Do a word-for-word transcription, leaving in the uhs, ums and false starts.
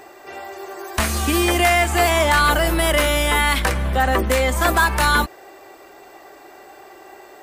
हीरे से यार मेरे हैं कर दे सदा काम।